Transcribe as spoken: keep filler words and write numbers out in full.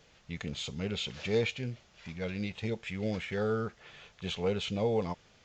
You can submit a suggestion. If you got any tips you want to share, just let us know, and I'll